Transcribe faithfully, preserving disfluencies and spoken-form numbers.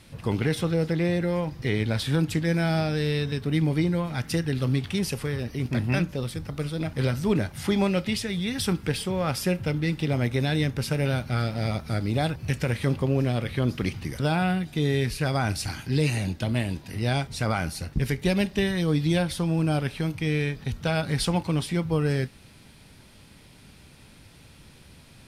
Congresos de hoteleros, eh, la Asociación Chilena de, de Turismo Vino, H del dos mil quince, fue impactante, uh-huh. doscientas personas en las dunas. Fuimos noticias y eso empezó a hacer también que la maquinaria empezara a, a, a mirar esta región como una región turística. ¿Verdad? Que se avanza, lentamente, ya se avanza. Efectivamente, hoy día somos una región que está, eh, somos conocidos por... Eh,